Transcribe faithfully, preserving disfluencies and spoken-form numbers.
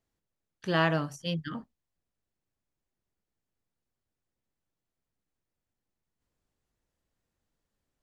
Claro, sí, ¿no?